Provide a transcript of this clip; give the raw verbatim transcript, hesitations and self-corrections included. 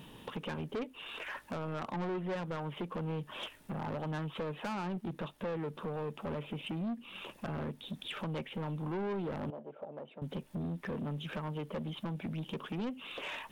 précarité. Euh, en Lozère, ben, on sait qu'on est, euh, alors on a un C F A, hein, Purple pour pour la C C I, euh, qui, qui font d'excellents boulots. Il y a, on a des formations techniques dans différents établissements publics et privés.